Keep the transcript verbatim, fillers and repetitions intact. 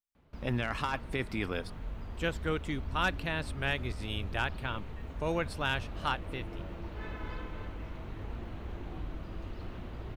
in their Hot fifty list. Just go to podcastmagazine.com forward slash Hot 50.